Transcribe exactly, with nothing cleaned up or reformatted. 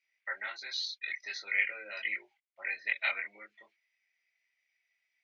Farnaces, el tesorero de Darío, parece haber muerto.